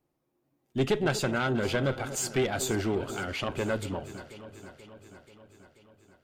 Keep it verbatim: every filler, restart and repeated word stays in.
L'équipe nationale n'a jamais participé à ce jour à un championnat du monde.